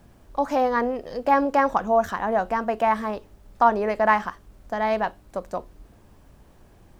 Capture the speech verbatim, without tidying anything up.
โอเคงั้นแก้มแก้มขอโทษค่ะแล้วเดี๋ยวแก้มไปแก้ให้ตอนนี้เลยก็ได้ค่ะจะได้แบบจบๆ